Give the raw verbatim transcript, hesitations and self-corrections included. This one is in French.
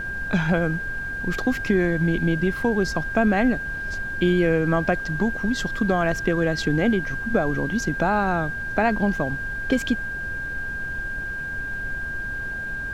euh, où je trouve que mes, mes défauts ressortent pas mal et euh, m'impactent beaucoup, surtout dans l'aspect relationnel. Et du coup, bah, aujourd'hui, c'est pas, pas la grande forme. Qu'est-ce qui